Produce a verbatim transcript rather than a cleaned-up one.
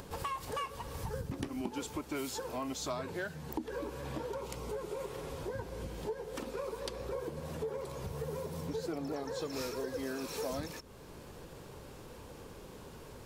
And we'll just put those on the side here. Just set them down somewhere right here, it's fine.